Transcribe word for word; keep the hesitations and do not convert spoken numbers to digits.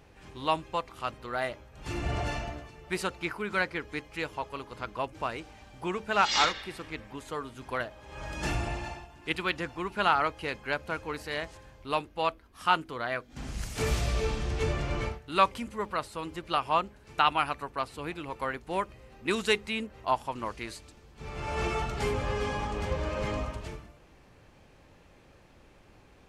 লম্পট হাত দৌৰায় পিছত কিশোৰীগৰাকীৰ পিতৃয়ে সকলো কথা গম পাই গুৰুফেলা আৰক্ষী চকীত গোচৰ ৰুজু কৰে ইতিমধ্যে গুৰুফেলা আৰক্ষীয়ে গ্ৰেপ্তাৰ কৰিছে লম্পট শান্তু ৰায়ক লখিমপুৰৰ পৰা সঞ্জীৱ লাহন তামাৰহাটৰ পৰা শহীদুল হকৰ ৰিপৰ্ট নিউজ এইটিন অসম নৰ্থ ইষ্ট